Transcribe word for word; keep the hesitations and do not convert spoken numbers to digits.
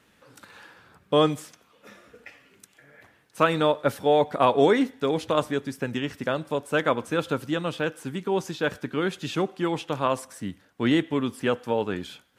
Und jetzt habe ich noch eine Frage an euch. Der Osterhase wird uns dann die richtige Antwort sagen, aber zuerst dürft ihr noch schätzen, wie groß war echt der grösste Schoki-Osterhase, der je produziert worden ist?